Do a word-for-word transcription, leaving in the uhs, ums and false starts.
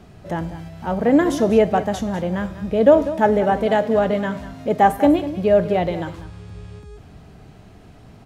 Aurrena Sobiet Batasunarena, gero talde bateratuarena, eta azkenik Georgiarena.